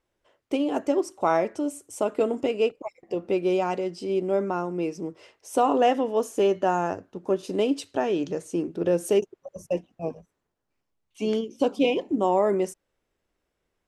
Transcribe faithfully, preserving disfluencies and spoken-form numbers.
Tem até os quartos, só que eu não peguei quarto, eu peguei área de normal mesmo. Só leva você da do continente pra ilha, assim, dura seis horas, sete horas. Sim, só que é enorme, assim.